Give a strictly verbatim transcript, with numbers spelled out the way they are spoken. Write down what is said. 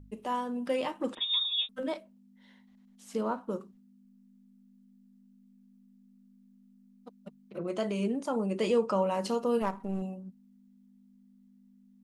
người ta gây áp lực hơn đấy, siêu áp lực. Người ta đến xong rồi người ta yêu cầu là cho tôi gặp